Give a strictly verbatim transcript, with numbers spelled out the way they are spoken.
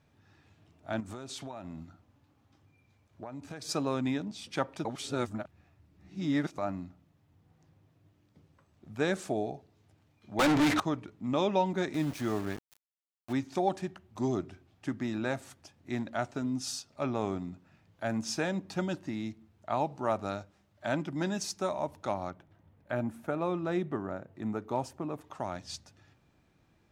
and verse one. First Thessalonians chapter seven. Hiervan. Therefore, when we could no longer endure it, we thought it good to be left in Athens alone, and sent Timothy, our brother and minister of God, and fellow laborer in the gospel of Christ,